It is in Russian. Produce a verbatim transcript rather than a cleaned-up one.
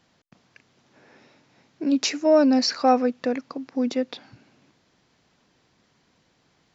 ничего она схавать только будет